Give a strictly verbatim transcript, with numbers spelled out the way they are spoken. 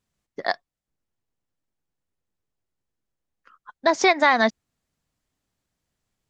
呃，那现在呢？